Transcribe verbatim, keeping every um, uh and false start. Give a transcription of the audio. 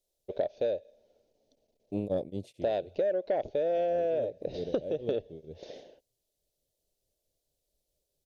O café? Não, mentira. Sabe? Quero café! É loucura, é loucura.